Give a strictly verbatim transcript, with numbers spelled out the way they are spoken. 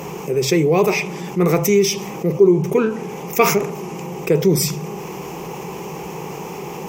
هذا شيء واضح، ما نغطيش ونقوله بكل فخر كتونسي.